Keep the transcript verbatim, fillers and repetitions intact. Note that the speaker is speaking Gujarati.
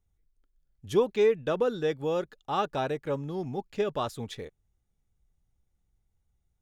જો કે, ડબલ લેગ વર્ક આ કાર્યક્રમનું મુખ્ય પાસું છે.